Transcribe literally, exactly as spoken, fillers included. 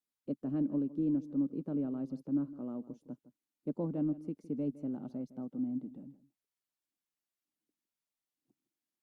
että hän oli kiinnostunut italialaisesta nahkalaukusta ja kohdannut siksi veitsellä aseistautuneen tytön.